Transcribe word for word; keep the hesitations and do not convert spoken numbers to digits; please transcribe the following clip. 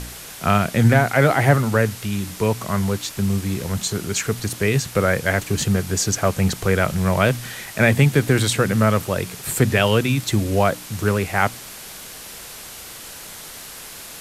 Uh, and that I, I haven't read the book on which the movie, on which the, the script is based, but I, I have to assume that this is how things played out in real life. And I think that there's a certain amount of like fidelity to what really happened.